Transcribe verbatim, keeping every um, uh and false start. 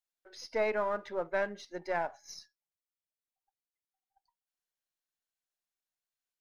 stayed on to avenge the deaths.